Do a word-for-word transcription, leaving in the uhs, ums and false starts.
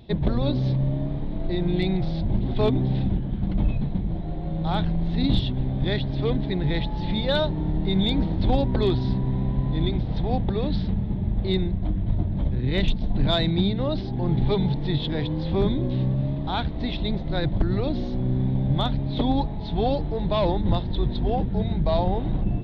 plus in links fünf, achtzig, rechts fünf, in rechts vier, in links zwei plus, in links zwei plus, in rechts drei minus und fünfzig rechts fünf, achtzig links drei plus, macht zu zwei um Baum, macht zu zwei um Baum.